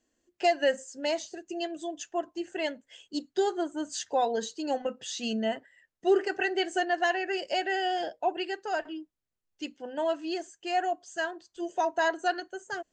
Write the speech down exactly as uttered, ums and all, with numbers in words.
cada semestre tínhamos um desporto diferente e todas as escolas tinham uma piscina porque aprenderes a nadar era, era obrigatório. Tipo, não havia sequer opção de tu faltares à natação.